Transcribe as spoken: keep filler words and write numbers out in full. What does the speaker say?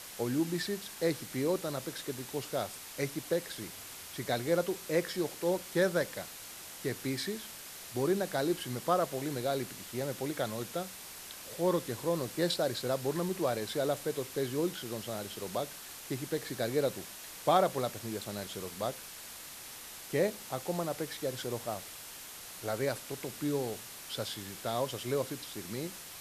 Ο Λιούμπισιτς έχει ποιότητα να παίξει κεντρικό σκαφ. Έχει παίξει στην καριέρα του έξι, οκτώ και δέκα. Και επίσης μπορεί να καλύψει με πάρα πολύ μεγάλη επιτυχία, με πολλή ικανότητα, χώρο και χρόνο και στα αριστερά. Μπορεί να μην του αρέσει, αλλά φέτος παίζει όλη τη σεζόν σαν αριστερό μπακ και έχει παίξει η καριέρα του πάρα πολλά παιχνίδια σαν αριστερό μπακ και ακόμα να παίξει και αριστερό χαφ. Δηλαδή αυτό το οποίο σας συζητάω, σας λέω αυτή τη στιγμή,